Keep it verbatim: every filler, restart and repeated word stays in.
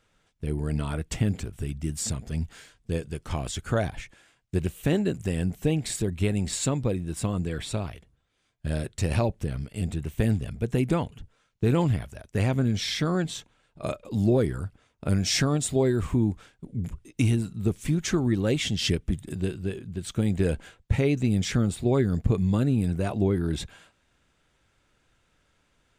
They were not attentive. They did something that, that caused a crash. The defendant then thinks they're getting somebody that's on their side uh, to help them and to defend them, but they don't. They don't have that. They have an insurance uh, lawyer, an insurance lawyer who is the future relationship the, the, that's going to pay the insurance lawyer and put money into that lawyer's